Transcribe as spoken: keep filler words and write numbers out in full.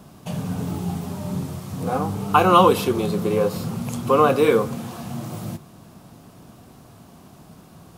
No? I don't always shoot music videos. What do I do?